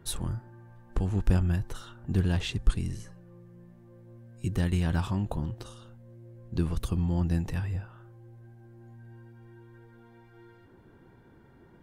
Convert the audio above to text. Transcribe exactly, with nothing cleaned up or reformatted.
soin pour vous permettre de lâcher prise et d'aller à la rencontre de votre monde intérieur.